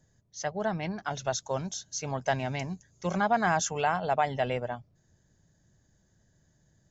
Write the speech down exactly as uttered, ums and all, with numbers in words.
Segurament els vascons, simultàniament, tornaven a assolar la vall de l'Ebre.